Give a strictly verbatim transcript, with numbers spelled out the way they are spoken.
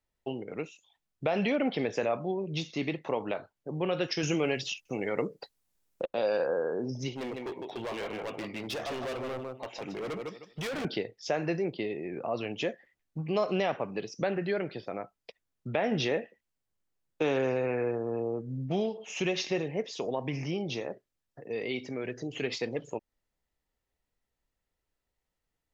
olmuyoruz. Ben diyorum ki mesela bu ciddi bir problem. Buna da çözüm önerisi sunuyorum. Ee, zihnimi kullanıyorum olabildiğince, anılarımı hatırlıyorum. Diyorum ki, sen dedin ki az önce ne yapabiliriz? Ben de diyorum ki sana, bence ee, bu süreçlerin hepsi olabildiğince, e, eğitim öğretim süreçlerinin hepsi